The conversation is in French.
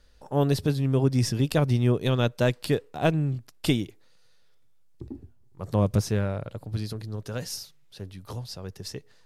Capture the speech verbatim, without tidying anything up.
En espèce de numéro dix, Ricardinho. Et en attaque, Ankeye. Maintenant, on va passer à la composition qui nous intéresse, celle du grand Servette F C.